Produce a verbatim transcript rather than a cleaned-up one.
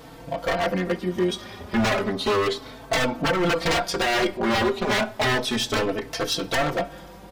I can't have any red reviews. He might have been curious. Um, what are we looking at today? We are looking at R two Sturmovik Test of Dover.